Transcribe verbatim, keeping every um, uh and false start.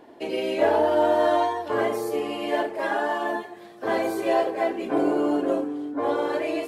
Dia hai siarkan, hai siarkan di gunung, mari